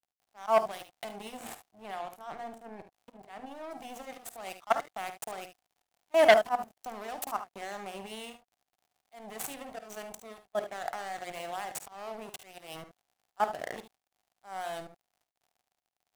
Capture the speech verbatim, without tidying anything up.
proud, like, and these, you know, it's not meant to condemn you, these are just, like, artifacts, like, hey, let's have some real talk here, maybe, and this even goes into, like, our, our everyday lives. How are we treating others? Um,